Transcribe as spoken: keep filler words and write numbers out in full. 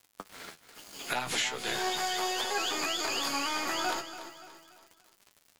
رفع شده.